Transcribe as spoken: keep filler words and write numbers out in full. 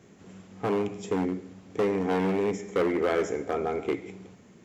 Hum Chim Peng Hainanese Curry Rice and Pandan Cake